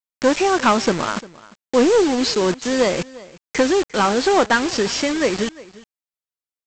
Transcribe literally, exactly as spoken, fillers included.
隔天要考什么啊？我一无所知哎。可是老实说，我当时心里就